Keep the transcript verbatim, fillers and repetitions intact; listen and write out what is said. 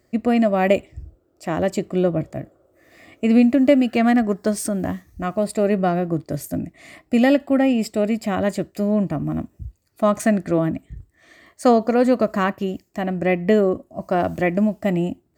అయిపోయిన వాడే చాలా చిక్కుల్లో పడతాడు. ఇది వింటుంటే మీకు ఏమైనా గుర్తొస్తుందా? నాకు స్టోరీ బాగా గుర్తొస్తుంది. పిల్లలకు కూడా ఈ స్టోరీ చాలా చెప్తూ ఉంటాం మనం, ఫాక్స్ అండ్ క్రో అని. సో ఒకరోజు ఒక కాకి తన బ్రెడ్ ఒక బ్రెడ్ ముక్కని